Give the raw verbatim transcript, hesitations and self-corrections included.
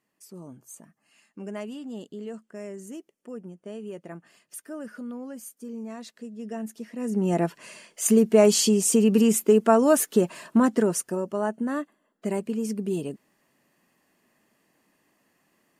солнца. Мгновение, и легкая зыбь, поднятая ветром, всколыхнулась тельняшкой гигантских размеров. Слепящие серебристые полоски матросского полотна торопились к берегу.